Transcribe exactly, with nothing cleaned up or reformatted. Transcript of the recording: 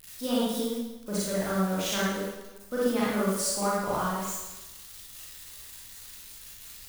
"Yankee," whispered Eleanor sharply, looking at her with scornful eyes.